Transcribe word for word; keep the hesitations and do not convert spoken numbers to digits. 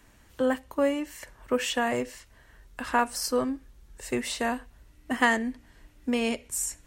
Lecwydd, Rwsiaidd, Uchafswm, Ffiwsia, Mhen, Mêts,